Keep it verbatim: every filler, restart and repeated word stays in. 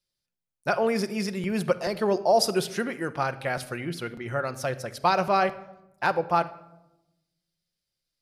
Not only is it easy to use, but Anchor will also distribute your podcast for you so it can be heard on sites like Spotify, Apple Pod.